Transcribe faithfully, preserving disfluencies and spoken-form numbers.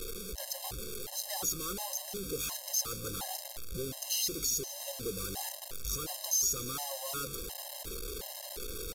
आसमान को साथ बना वो शिरक से गुबान